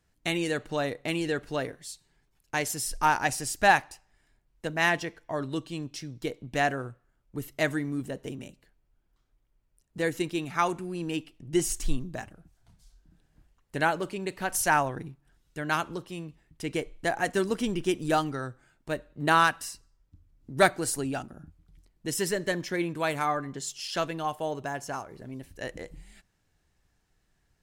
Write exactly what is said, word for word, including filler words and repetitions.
any of their play, any of their players. I, sus- I, I suspect the Magic are looking to get better with every move that they make. They're thinking, how do we make this team better? They're not looking to cut salary. They're not looking to get, they're looking to get younger, but not recklessly younger. This isn't them trading Dwight Howard and just shoving off all the bad salaries. I mean, if it,